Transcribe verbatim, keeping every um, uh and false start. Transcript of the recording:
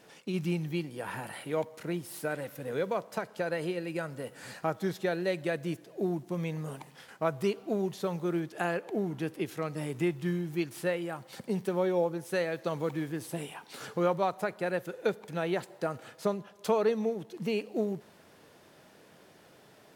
i din vilja, Herre. Jag prisar dig för det. Och jag bara tackar dig, heligande, att du ska lägga ditt ord på min mun. Att det ord som går ut är ordet ifrån dig. Det du vill säga. Inte vad jag vill säga utan vad du vill säga. Och jag bara tackar dig för öppna hjärtan som tar emot det ord